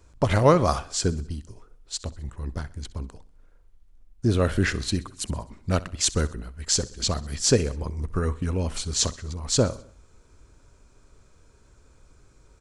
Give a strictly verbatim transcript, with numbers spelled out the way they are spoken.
"But however," said the beagle, stopping to unpack his bundle, "these are official secrets, ma'am, not to be spoken of, except, as I may say, among the parochial officers such as ourselves."